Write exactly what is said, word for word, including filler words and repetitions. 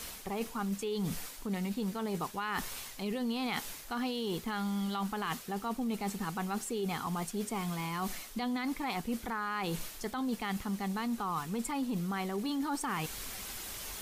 ไร้ความจริงคุณอนุทินก็เลยบอกว่าไอ้เรื่องนี้เนี่ยก็ให้ทางรองปลัดแล้วก็ผู้อำนวยการสถาบันวัคซีนเนี่ยออกมาชี้แจงแล้วดังนั้นใครอภิปรายจะต้องมีการทำการบ้านก่อนไม่ใช่เห็นไมค์แล้ววิ่งเข้าใส่